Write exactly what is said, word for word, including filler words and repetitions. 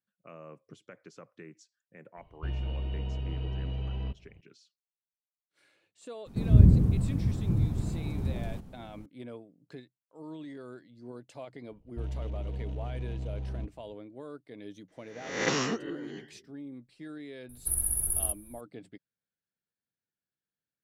of prospectus updates and operational updates to be able to implement those changes. So, you know, it's, it's interesting you say that, um, you know, because earlier you were talking, of, we were talking about, okay, why does uh, trend following work? And as you pointed out, during extreme periods, um, markets become